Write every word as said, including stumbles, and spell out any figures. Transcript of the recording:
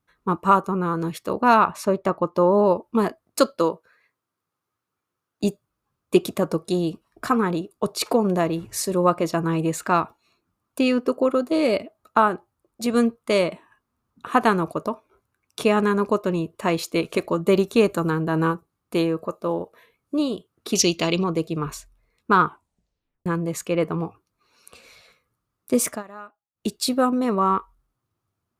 まあ、パートナーの人がそういったことを、まあ、ちょっと言ってきたとき、かなり落ち込んだりするわけじゃないですか。っていうところで、あ、自分って肌のこと、毛穴のことに対して結構デリケートなんだなっていうことに気づいたりもできます。まあ、なんですけれども。ですから、一番目は、